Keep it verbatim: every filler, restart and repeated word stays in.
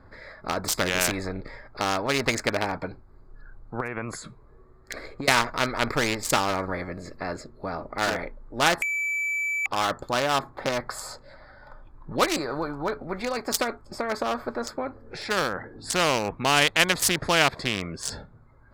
uh, to start yeah. the season. Uh, what do you think is going to happen? Ravens. Yeah, I'm I'm pretty solid on Ravens as well. All right, let's our playoff picks. What do you what, would you like to start start us off with this one? Sure. So my N F C playoff teams: